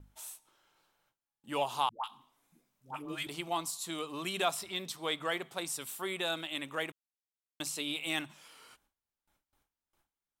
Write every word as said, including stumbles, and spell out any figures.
your heart. I believe he wants to lead us into a greater place of freedom and a greater intimacy. And